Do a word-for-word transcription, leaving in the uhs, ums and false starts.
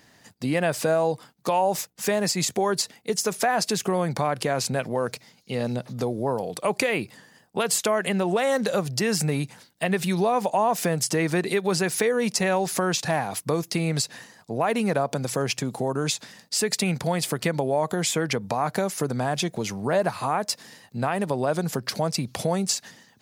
The N F L, golf, fantasy sports, it's the fastest growing podcast network in the world. Okay, let's start in the land of Disney. And if you love offense, David, it was a fairy tale first half. Both teams lighting it up in the first two quarters. sixteen points for Kemba Walker. Serge Ibaka for the Magic was red hot. nine of eleven for twenty points.